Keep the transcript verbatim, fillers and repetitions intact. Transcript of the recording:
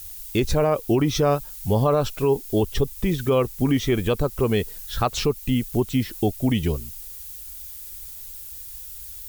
এছাড়া ওড়িশা, মহারাষ্ট্র ও ছত্তিশগড় পুলিশের যথাক্রমে সাতষট্টি, পঁচিশ ও কুড়ি জন।